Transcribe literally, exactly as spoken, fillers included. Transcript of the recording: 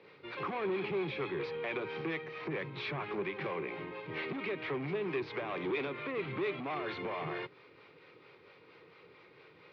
Corn and cane sugars and a thick, thick chocolatey coating. You get tremendous value in a big, big Mars bar.